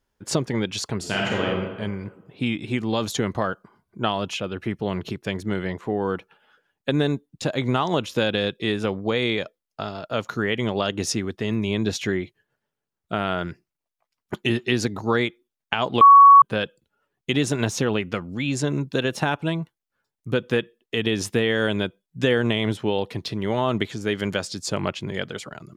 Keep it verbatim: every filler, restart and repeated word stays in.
it's something that just comes naturally, and, and he, he loves to impart knowledge to other people and keep things moving forward. And then to acknowledge that it is a way uh, of creating a legacy within the industry um, is, is a great outlook, that it isn't necessarily the reason that it's happening, but that it is there and that their names will continue on because they've invested so much in the others around them.